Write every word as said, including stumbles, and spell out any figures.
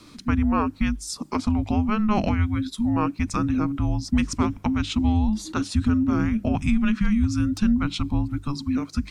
by the markets at a local vendor, or you're going to supermarkets and they have those mixed bag of vegetables that you can buy, or even if you're using tin vegetables, because we have to